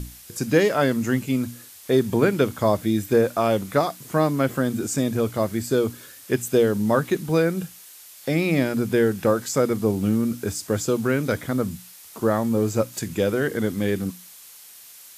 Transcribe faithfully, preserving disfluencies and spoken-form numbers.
Today I am drinking a blend of coffees that I've got from my friends at Sandhill Coffee. So it's their Market Blend and their Dark Side of the Loon Espresso Blend. I kind of ground those up together and it made an